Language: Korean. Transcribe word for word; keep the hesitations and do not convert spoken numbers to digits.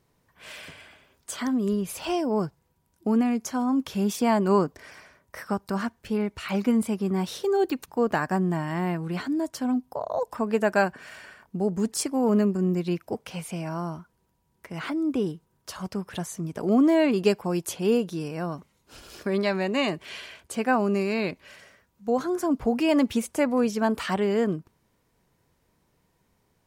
참 이 새 옷, 오늘 처음 게시한 옷, 그것도 하필 밝은 색이나 흰 옷 입고 나간 날 우리 한나처럼 꼭 거기다가 뭐 묻히고 오는 분들이 꼭 계세요. 그 한디, 저도 그렇습니다. 오늘 이게 거의 제 얘기예요. 왜냐면은 제가 오늘 뭐 항상 보기에는 비슷해 보이지만 다른